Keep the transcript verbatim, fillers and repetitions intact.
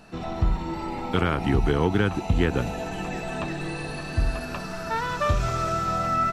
Radio Beograd jedan.